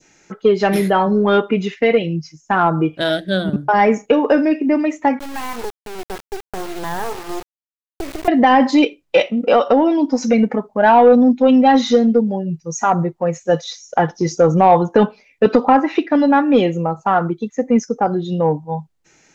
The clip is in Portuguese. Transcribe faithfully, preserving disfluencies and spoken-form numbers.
porque já me dá um up diferente, sabe? Aham. Mas eu, eu meio que dei uma estagnada. Na verdade, é, eu, ou eu não tô sabendo procurar, ou eu não tô engajando muito, sabe, com esses artis- artistas novos. Então, eu tô quase ficando na mesma, sabe? O que que você tem escutado de novo?